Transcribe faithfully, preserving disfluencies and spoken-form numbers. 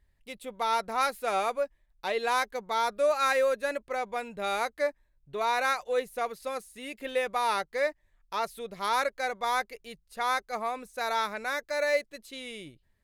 किछु बाधा सब अयलाक बादो आयोजन प्रबंधक द्वारा ओहि सबसँ सीख लेबाक आ सुधार करबाक इच्छाक हम सराहना करैत छी।